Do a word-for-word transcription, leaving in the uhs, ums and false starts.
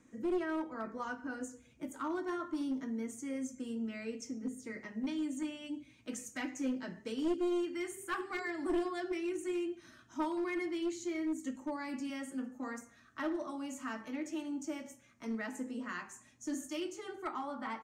a video or a blog post. It's all about being a Missus, being married to Mister Amazing, expecting a baby this summer, Little Amazing, home renovations, decor ideas, and of course, I will always have entertaining tips and recipe hacks. So stay tuned for all of that.